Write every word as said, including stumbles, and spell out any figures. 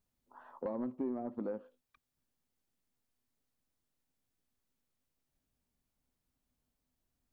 وعملت ايه معاه في الاخر؟